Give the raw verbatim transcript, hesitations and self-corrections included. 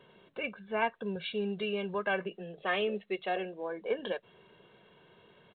The exact machinery and what are the enzymes which are involved in rep.